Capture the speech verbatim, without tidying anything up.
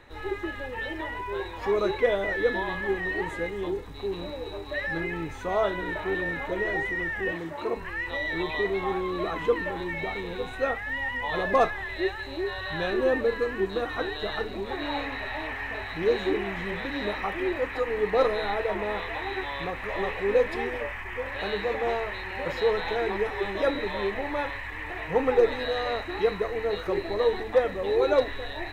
شركاء ينبغي بهم الإنسانية يكونوا من الصائد ويكونوا من الكنائس ويكونوا من الكرب ويكونوا من العجم والداعية والإسلام على باطل. معناه ما حتى حد يجب يجيب لنا حقيقة ويبرهن على ما مقولته أن الشركاء يملكوا هم الذين يبدأون الخلق ولو ببابه ولو